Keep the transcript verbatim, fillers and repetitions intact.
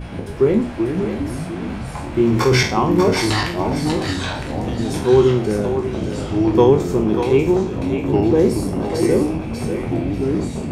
Brain being pushed downwards, just holding the bolts from the cable in place, like so.